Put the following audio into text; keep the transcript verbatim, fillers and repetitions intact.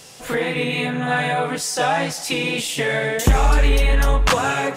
Pretty in my oversized t-shirt, shawty in all black,